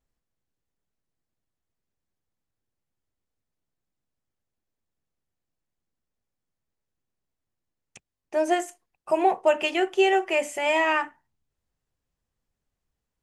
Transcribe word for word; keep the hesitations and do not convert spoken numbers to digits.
Entonces, ¿cómo? Porque yo quiero que sea